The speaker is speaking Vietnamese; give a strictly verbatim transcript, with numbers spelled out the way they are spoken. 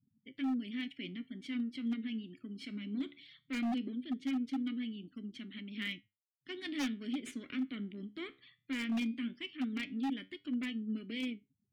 sẽ tăng mười hai phẩy năm phần trăm trong năm hai nghìn không trăm hai mươi mốt và mười bốn phần trăm trong năm hai nghìn không trăm hai mươi hai. Các ngân hàng với hệ số an toàn vốn tốt và nền tảng khách hàng mạnh như là Techcombank, em bê,